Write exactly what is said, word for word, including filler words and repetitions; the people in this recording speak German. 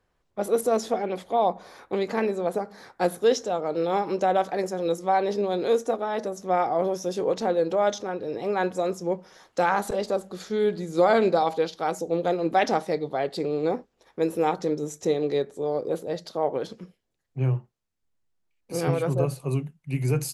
Was ist das für eine Frau? Und wie kann die sowas sagen? Als Richterin, ne? Und da läuft einiges falsch. Und das war nicht nur in Österreich, das war auch durch solche Urteile in Deutschland, in England, sonst wo. Da hast du echt das Gefühl, die sollen da auf der Straße rumrennen und weiter vergewaltigen, ne? Wenn es nach dem System geht. So, das ist echt traurig. Ja, ist Ja, ja aber nicht das nur ist. das. Also die Gesetze